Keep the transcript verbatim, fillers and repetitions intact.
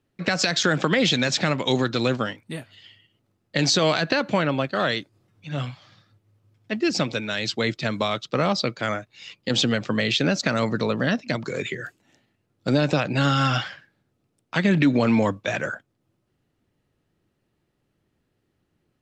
that's extra information. That's kind of over delivering. Yeah. And so at that point, I'm like, all right, you know, I did something nice, waved ten bucks, but I also kind of gave some information. That's kind of over delivering. I think I'm good here. And then I thought, nah, I got to do one more better.